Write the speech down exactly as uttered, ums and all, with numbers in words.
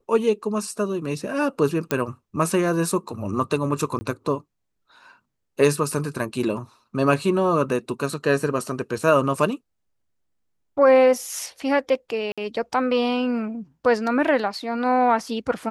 oye, ¿cómo has estado? Y me dice, ah, pues bien, pero más allá de eso, como no tengo mucho contacto, es bastante tranquilo. Me imagino de tu caso que debe ser bastante pesado, ¿no, Fanny? Pues fíjate que yo también, pues no me relaciono así